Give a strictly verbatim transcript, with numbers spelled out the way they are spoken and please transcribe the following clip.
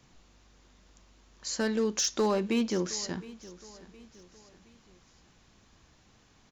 салют что обиделся